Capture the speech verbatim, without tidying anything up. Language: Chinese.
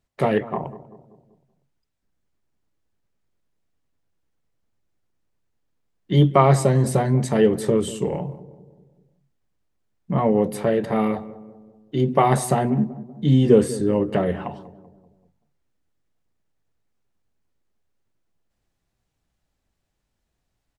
盖好，一八三三才有厕所，那我猜他一八三一的时候盖好。